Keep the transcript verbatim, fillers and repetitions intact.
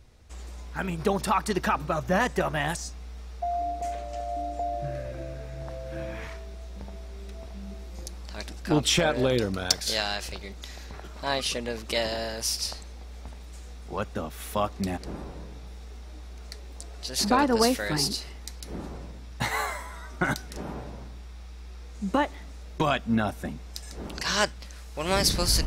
I mean, don't talk to the cop about that, dumbass. Talk to the cop. We'll chat later, Max. Yeah, I figured. I should have guessed. What the fuck now? Just go By the way, first. Frank. but. But nothing. God, what am I supposed to